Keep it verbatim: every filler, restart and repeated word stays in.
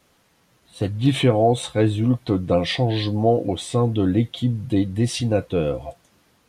Cette différence résulte d'un changement au sein de l'équipe des dessinateurs.